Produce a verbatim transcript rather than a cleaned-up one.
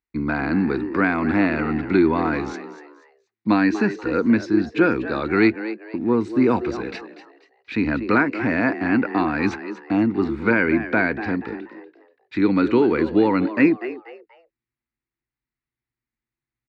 man with brown hair and blue eyes. My sister, Missus Joe Gargery, was the opposite. She had black hair and eyes and was very bad-tempered. She almost always wore an apron.